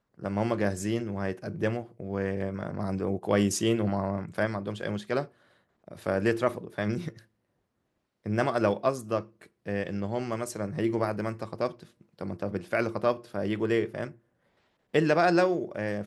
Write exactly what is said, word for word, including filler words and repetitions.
لما هم جاهزين وهيتقدموا وما ما عنده كويسين وما فاهم ما عندهمش اي مشكله، فليه اترفضوا؟ فاهمني؟ انما لو قصدك آه، ان هم مثلا هيجوا بعد ما انت خطبت، طب ما انت بالفعل خطبت، فهيجوا ليه؟ فاهم؟ الا بقى لو آه،